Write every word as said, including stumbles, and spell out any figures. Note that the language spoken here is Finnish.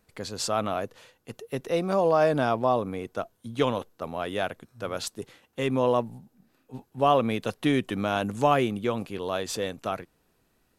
ehkä se sana, että et, et ei me olla enää valmiita jonottamaan järkyttävästi, ei me olla valmiita tyytymään vain jonkinlaiseen tar-